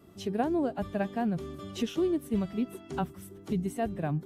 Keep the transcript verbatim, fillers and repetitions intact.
Чегранулы от тараканов, чешуйницы и мокриц, авкст, пятьдесят грамм.